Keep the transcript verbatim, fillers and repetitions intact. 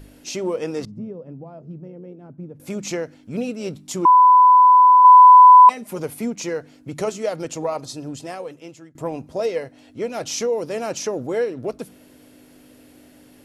she were in this deal, and while he may or may not be the future, you needed to and for the future, because you have Mitchell Robinson, who's now an injury-prone player, you're not sure, they're not sure where, what the